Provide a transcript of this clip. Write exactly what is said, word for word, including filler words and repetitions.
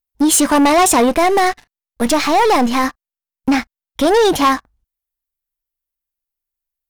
你喜欢麻辣小鱼干吗？我这还有两条，那给你一条。